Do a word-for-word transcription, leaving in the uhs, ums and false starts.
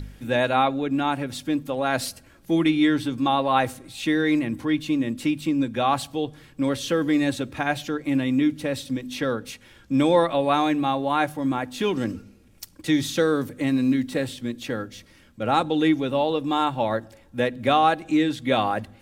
that I would not have spent the last forty years of my life sharing and preaching and teaching the gospel, nor serving as a pastor in a New Testament church, nor allowing my wife or my children to serve in a New Testament church. But I believe with all of my heart that God is God,